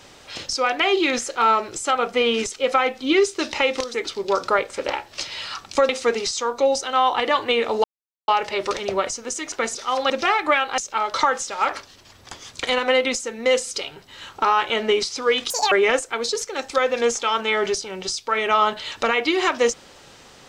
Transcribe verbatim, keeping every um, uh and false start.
So I may use um, some of these. If I use the paper, sticks would work great for that. For, the, for these circles and all, I don't need a lot, a lot of paper anyway. So the six by six only. The background is uh, cardstock. And I'm going to do some misting uh, in these three areas. I was just going to throw the mist on there, just, you know, just spray it on. But I do have this